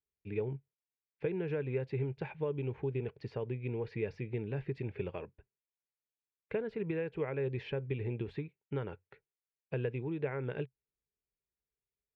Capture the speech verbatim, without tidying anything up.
اليوم فإن جالياتهم تحظى بنفوذ اقتصادي وسياسي لافت في الغرب. كانت البداية على يد الشاب الهندوسي ناناك الذي ولد عام